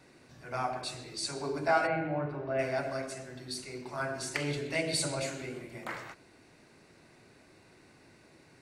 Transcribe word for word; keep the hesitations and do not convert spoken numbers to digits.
and opportunities. So without any more delay, I'd like to introduce Gabe Klein to the stage, and thank you so much for being here, Gabe.